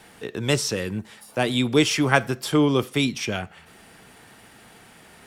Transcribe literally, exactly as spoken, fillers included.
missing that you wish you had the tool or feature